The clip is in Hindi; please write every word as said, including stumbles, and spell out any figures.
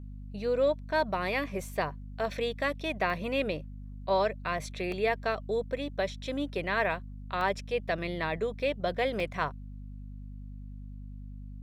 यूरोप का बायाँ हिस्सा, अफ़्रीका के दाहिने में, और आस्ट्रेलिया का ऊपरी पश्चिमी किनारा, आज के तमिलनाडु के बगल में था.